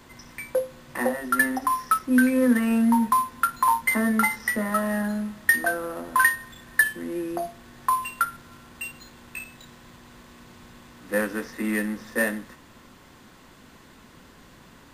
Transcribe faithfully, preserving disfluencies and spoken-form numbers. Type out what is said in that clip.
as if healing and cemetery. There's a sea in scent